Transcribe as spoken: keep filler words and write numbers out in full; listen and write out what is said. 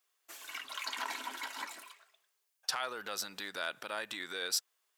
Tyler doesn't do that, but I do this.